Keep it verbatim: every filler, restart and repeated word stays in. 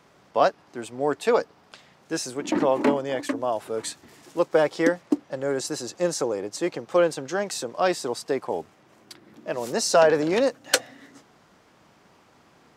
But there's more to it. This is what you call going the extra mile, folks. Look back here and notice this is insulated, so you can put in some drinks, some ice, it'll stay cold. And on this side of the unit,